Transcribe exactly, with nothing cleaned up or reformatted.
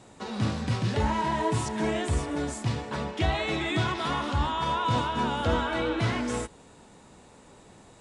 Last Christmas I gave you my heart.